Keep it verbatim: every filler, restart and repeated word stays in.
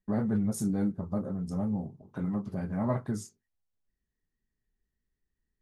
بحب الناس اللي هي اللي كانت بادئه من زمان والكلمات بتاعتها. انا بركز